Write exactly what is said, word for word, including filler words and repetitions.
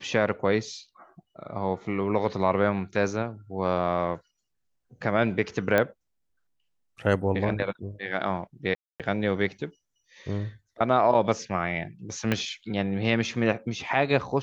بشعر كويس. هو في اللغة العربية ممتازة، وكمان بيكتب راب. راب والله. بيغني بيغ- اه بيغني وبيكتب. مم. انا اه بسمع يعني، بس مش يعني هي مش من- مش حاجة خش